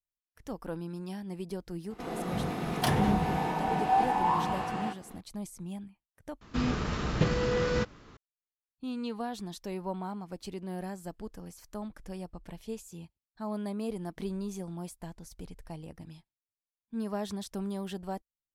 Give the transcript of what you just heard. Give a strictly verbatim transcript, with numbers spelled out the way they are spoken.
Кто, кроме меня, наведет уют в роскошном мире? Кто будет преданно ждать мужа с ночной смены? Кто... И не важно, что его мама в очередной раз запуталась в том, кто я по профессии, а он намеренно принизил мой статус перед коллегами. Не важно, что мне уже двадцать